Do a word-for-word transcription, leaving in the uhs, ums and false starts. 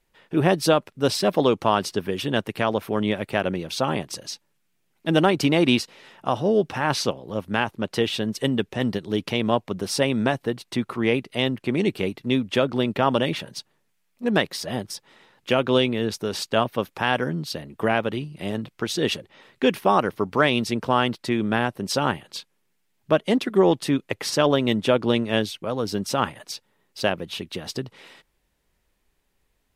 who heads up the cephalopods division at the California Academy of Sciences. In the nineteen eighties, a whole passel of mathematicians independently came up with the same method to create and communicate new juggling combinations. It makes sense. Juggling is the stuff of patterns and gravity and precision, good fodder for brains inclined to math and science. But integral to excelling in juggling as well as in science, Savage suggested,